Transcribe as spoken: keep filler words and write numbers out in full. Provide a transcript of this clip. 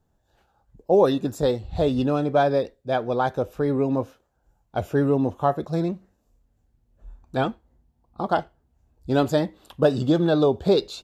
Or you can say, hey, you know anybody that, that would like a free room of a free room of carpet cleaning? No? Okay. You know what I'm saying? But you give them that little pitch